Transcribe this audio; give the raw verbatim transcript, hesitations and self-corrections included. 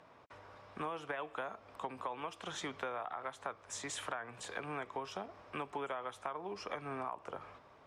No es veu que, com que el nostre ciutadà ha gastat sis francs en una cosa, no podrà gastar-los en una altra.